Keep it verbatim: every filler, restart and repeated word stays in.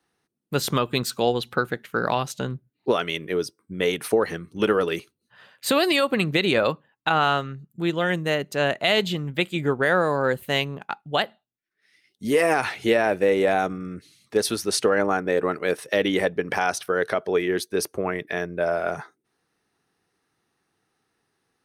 The smoking skull was perfect for Austin. Well, I mean, it was made for him, literally. So in the opening video, um, we learned that uh, Edge and Vicky Guerrero are a thing. What? Yeah, yeah. They um, this was the storyline they had went with. Eddie had been passed for a couple of years at this point, and uh,